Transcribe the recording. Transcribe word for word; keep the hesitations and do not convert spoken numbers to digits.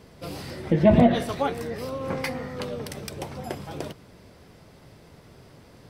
Dapat